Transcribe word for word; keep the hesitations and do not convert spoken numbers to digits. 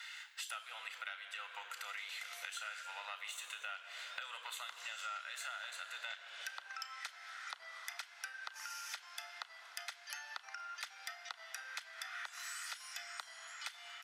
štabilných pravidiel, po ktorých es a es volala. Vy ste teda europoslankyňa za es a es a teda